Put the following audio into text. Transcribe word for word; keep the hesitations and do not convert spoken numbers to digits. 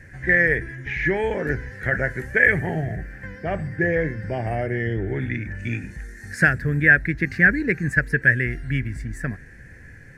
के शोर खटकते हों, तब देख बहारे होली की। साथ होंगी आपकी चिट्ठियां भी, लेकिन सबसे पहले बीबीसी समाचार।